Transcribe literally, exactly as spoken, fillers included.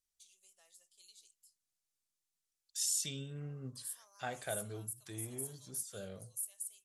de verdade daquele jeito. Sim. De falar Ai, cara, meu assim, Deus do céu. você aceita